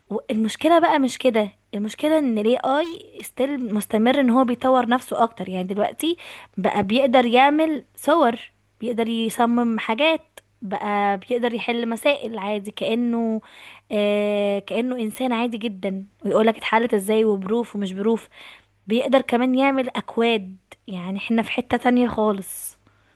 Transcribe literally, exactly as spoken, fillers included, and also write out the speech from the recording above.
المشكله بقى مش كده، المشكله ان الاي اي ستيل مستمر ان هو بيطور نفسه اكتر. يعني دلوقتي بقى بيقدر يعمل صور، بيقدر يصمم حاجات، بقى بيقدر يحل مسائل عادي كأنه آه كأنه انسان عادي جدا، ويقولك اتحلت ازاي وبروف ومش بروف. بيقدر كمان يعمل اكواد. يعني احنا في حتة تانية خالص.